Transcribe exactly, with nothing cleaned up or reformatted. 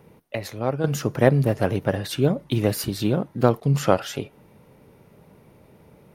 És l'òrgan suprem de deliberació i decisió del Consorci.